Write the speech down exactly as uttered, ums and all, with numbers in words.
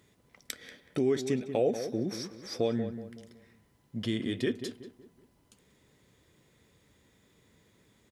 Durch den Aufruf von gedit